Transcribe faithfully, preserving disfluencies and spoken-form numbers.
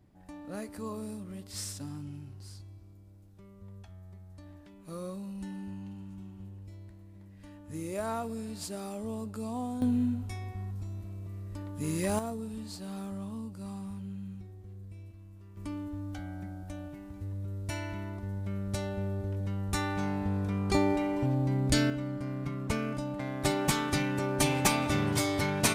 like oil-rich suns. Oh, the hours are all gone, the hours are all gone.